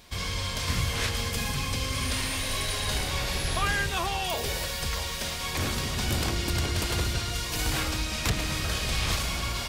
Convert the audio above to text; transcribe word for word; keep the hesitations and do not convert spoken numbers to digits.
Fire in the hole!